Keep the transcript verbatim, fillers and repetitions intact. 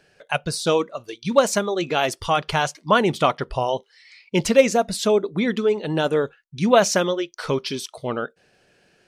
Episode of the U S M L E Guys podcast. My name's Doctor Paul. In today's episode, we are doing another U S M L E Coaches Corner.